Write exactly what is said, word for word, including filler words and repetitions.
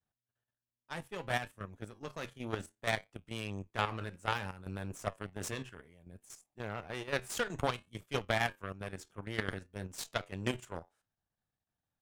I feel bad for him because it looked like he was back to being dominant Zion and then suffered this injury. And it's, you know, at a certain point you feel bad for him that his career has been stuck in neutral.